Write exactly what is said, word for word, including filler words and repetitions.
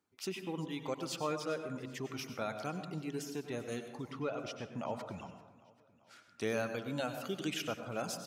wurden die Gotteshäuser im äthiopischen Bergland in die Liste der Weltkulturerbestätten aufgenommen. Der Berliner Friedrichstadtpalast